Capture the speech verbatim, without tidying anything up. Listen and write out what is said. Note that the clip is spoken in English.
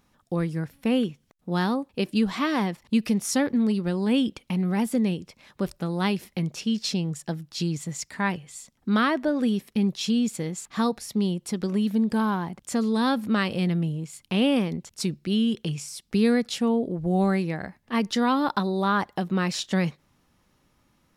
or your faith? Well, if you have, you can certainly relate and resonate with the life and teachings of Jesus Christ. My belief in Jesus helps me to believe in God, to love my enemies, and to be a spiritual warrior. I draw a lot of my strength